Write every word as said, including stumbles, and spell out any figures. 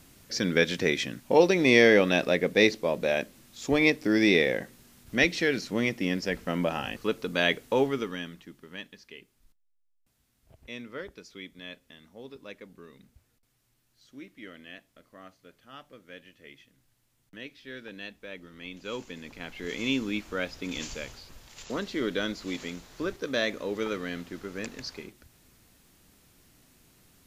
And vegetation. Holding the aerial net like a baseball bat, swing it through the air. Make sure to swing at the insect from behind. Flip the bag over the rim to prevent escape. Invert the sweep net and hold it like a broom. Sweep your net across the top of vegetation. Make sure the net bag remains open to capture any leaf-resting insects. Once you are done sweeping, flip the bag over the rim to prevent escape.